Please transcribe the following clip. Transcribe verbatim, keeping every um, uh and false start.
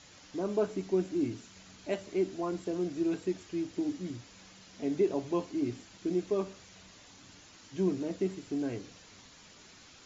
Number sequence is S eight one seven zero six three two E and date of birth is twenty-first June nineteen sixty-nine.